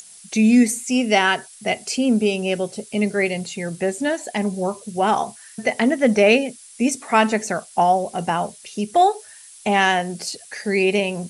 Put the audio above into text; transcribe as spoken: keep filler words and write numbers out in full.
do you see that that team being able to integrate into your business and work well? At the end of the day, these projects are all about people and creating